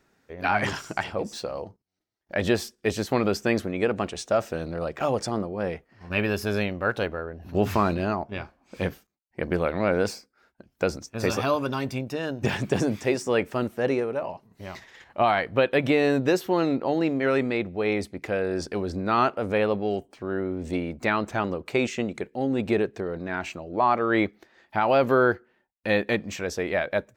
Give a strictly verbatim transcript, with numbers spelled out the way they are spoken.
You know, I, it's, I hope so. I just it's just one of those things when you get a bunch of stuff in, they're like, oh, it's on the way. Well, maybe this isn't even birthday bourbon. We'll find out. Yeah. If you'll be like, well, this doesn't it's taste a like, hell of a nineteen ten. Doesn't taste like Funfetti at all. Yeah. All right, but again, this one only merely made waves because it was not available through the downtown location. You could only get it through a national lottery. However, it, it, should I say, yeah, at the